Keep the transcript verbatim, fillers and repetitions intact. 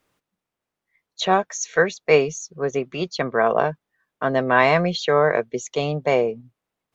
Chalk's first base was a beach umbrella on the Miami shore of Biscayne Bay.